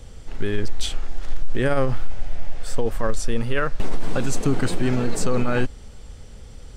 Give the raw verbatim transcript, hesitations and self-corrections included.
which we have so far seen here. I just took a swim, it's so nice.